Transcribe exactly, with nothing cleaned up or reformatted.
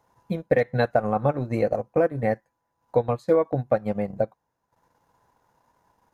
impregna tant la melodia del clarinet com el seu acompanyament de corda.